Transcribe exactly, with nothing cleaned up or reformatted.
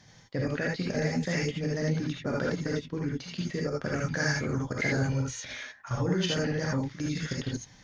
Democratic Alliance ha dumellang le dipapadi tsa dipolotiki tse bapalang ka hare ho lekgotla la motse, haholo jwale le haufi le dikgetho.